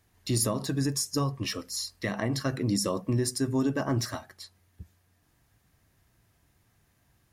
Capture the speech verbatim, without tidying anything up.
Die Sorte besitzt Sortenschutz, der Eintrag in die Sortenliste wurde beantragt.